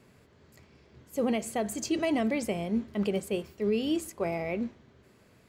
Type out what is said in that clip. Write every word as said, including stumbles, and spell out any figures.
So when I substitute my numbers in, I'm going to say three squared